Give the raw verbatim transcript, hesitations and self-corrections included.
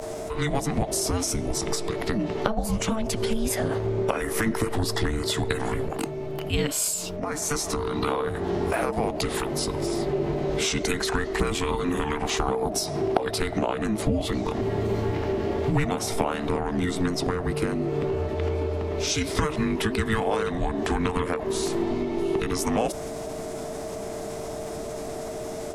It wasn't what Cersei was expecting. I wasn't trying to please her. I think that was clear to everyone. Yes. My sister and I have our differences. She takes great pleasure in her little charades. I take mine in forging them. We must find our amusements where we can. She threatened to give your ironwood to another house. It is the most...